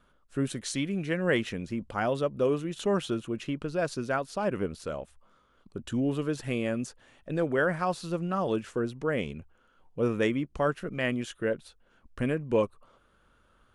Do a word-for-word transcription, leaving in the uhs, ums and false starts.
Through succeeding generations, he piles up those resources which he possesses outside of himself, the tools of his hands, and the warehouses of knowledge for his brain, whether they be parchment manuscripts, printed book,